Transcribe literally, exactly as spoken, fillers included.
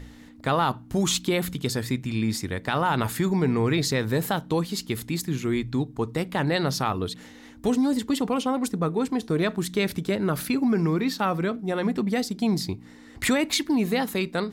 Καλά, πού σκέφτηκες αυτή τη λύση, ρε? Καλά, να φύγουμε νωρίς, ε, δεν θα το έχει σκεφτεί στη ζωή του ποτέ κανένας άλλος. Πώς νιώθεις που είσαι ο πρώτος άνθρωπος στην παγκόσμια ιστορία που σκέφτηκε να φύγουμε νωρίς αύριο για να μην τον πιάσει η κίνηση? Πιο έξυπνη ιδέα θα ήταν